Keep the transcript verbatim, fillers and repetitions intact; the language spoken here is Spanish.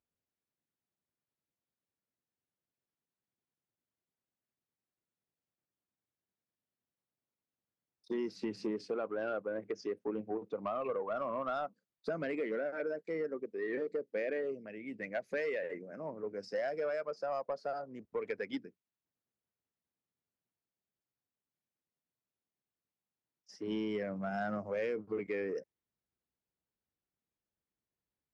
Sí, sí, sí, eso es la plena, la plena es que sí es full injusto, hermano, pero bueno, no, nada. O sea, marica, yo la verdad es que lo que te digo es que esperes, marica, y tengas fe, y y bueno, lo que sea que vaya a pasar, va a pasar, ni porque te quite. Sí, hermano, güey, porque